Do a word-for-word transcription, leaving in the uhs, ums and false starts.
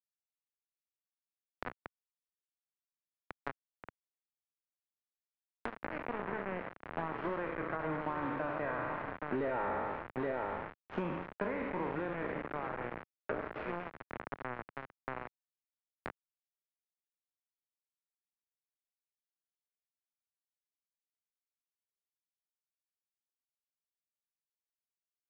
majore pe care umanitatea le-a, le-a. Sunt trei probleme pe care